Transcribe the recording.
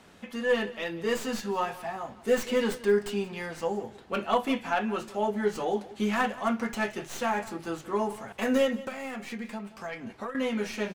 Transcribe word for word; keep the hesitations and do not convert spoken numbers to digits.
It in, and this is who I found. This kid is thirteen years old. When Elfie Patton was twelve years old, he had unprotected sex with his girlfriend. And then, bam, she becomes pregnant. Her name is Shen.